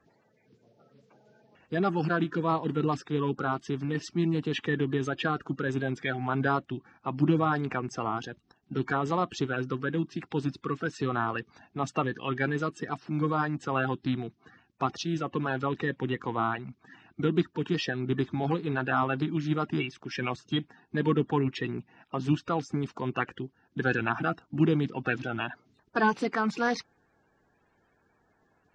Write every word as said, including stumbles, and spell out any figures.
Jana Vohralíková odvedla skvělou práci v nesmírně těžké době začátku prezidentského mandátu a budování kanceláře. Dokázala přivést do vedoucích pozic profesionály, nastavit organizaci a fungování celého týmu. Patří za to mé velké poděkování. Byl bych potěšen, kdybych mohl i nadále využívat její zkušenosti nebo doporučení a zůstal s ní v kontaktu. Dveře na hrad bude mít otevřené. Práce kancléř